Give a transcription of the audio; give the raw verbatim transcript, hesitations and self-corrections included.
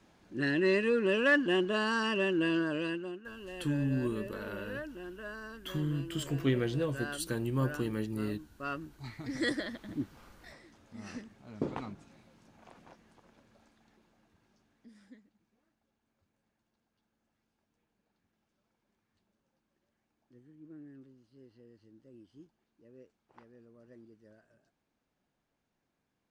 Tout, euh, bah, tout, tout ce qu'on pouvait imaginer, en fait, tout ce qu'un humain pourrait imaginer. Il y avait le voisin qui était là.